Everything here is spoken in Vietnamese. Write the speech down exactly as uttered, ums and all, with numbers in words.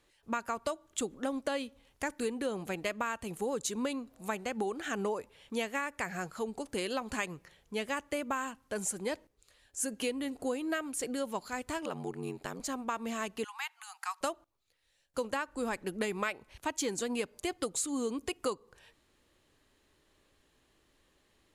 Ba cao tốc trục Đông Tây, các tuyến đường vành đai ba Thành phố Hồ Chí Minh, vành đai bốn Hà Nội, nhà ga cảng hàng không quốc tế Long Thành, nhà ga T ba Tân Sơn Nhất. Dự kiến đến cuối năm sẽ đưa vào khai thác là một nghìn tám trăm ba mươi hai ki lô mét đường cao tốc. Công tác quy hoạch được đẩy mạnh, phát triển doanh nghiệp tiếp tục xu hướng tích cực.